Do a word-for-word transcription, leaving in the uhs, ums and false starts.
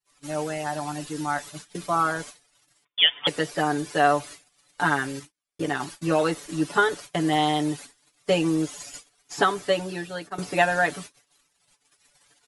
no way, I don't want to do March. It's too far. Yes. Get this done. So, um, you know, you always, you punt and then things, something usually comes together right before.